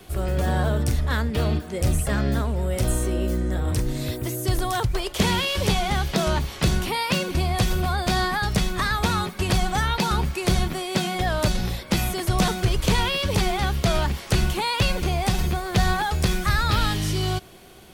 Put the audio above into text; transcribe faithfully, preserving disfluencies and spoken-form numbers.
For love, I know this, I know it's enough. This is what we came here for. We came here for love. I won't give, I won't give it up. This is what we came here for. We came here for love. I want you.